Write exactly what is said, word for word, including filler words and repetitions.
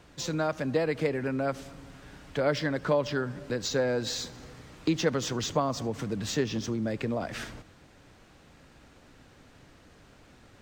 enough and dedicated enough to usher in a culture that says each of us are responsible for the decisions we make in life.